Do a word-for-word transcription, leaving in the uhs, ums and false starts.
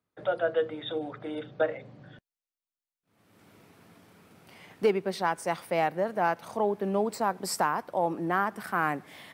Totdat die zo heeft bereikt. Debbie Pachat zegt verder dat grote noodzaak bestaat om na te gaan